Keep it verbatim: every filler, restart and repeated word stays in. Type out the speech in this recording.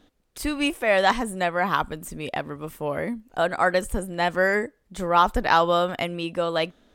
To be fair, that has never happened to me ever before. An artist has never dropped an album and me go like,